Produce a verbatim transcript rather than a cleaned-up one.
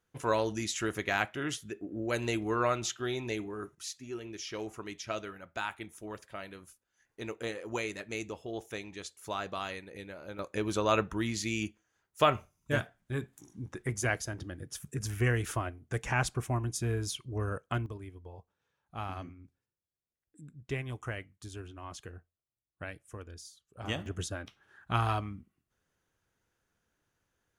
for all of these terrific actors. When they were on screen, they were stealing the show from each other in a back and forth kind of in a, a way that made the whole thing just fly by. And, and, and it was a lot of breezy fun. Yeah, it, the exact sentiment. It's it's very fun. The cast performances were unbelievable. Um, mm-hmm. Daniel Craig deserves an Oscar, right, for this, one hundred percent. Yeah. Um,